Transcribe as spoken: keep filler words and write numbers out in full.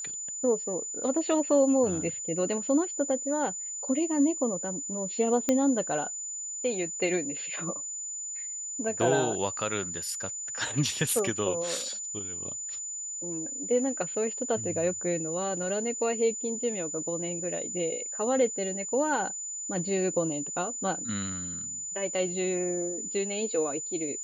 けどね。そうそう、私もそう思うんではい。すけど、でもその人たちは、これが猫のたの幸せなんだからって言ってるんですよ。だから、どうわかるんですかって感じですそうけど、そそれは。う。うん。で、なんかそういう人たちがようん。く言うのは、野良猫は平均寿命がごねんぐらいで、飼われてる猫は、まあじゅうごねんとか、まあ、うん。だいたいじゅう、じゅうねん以上は生きる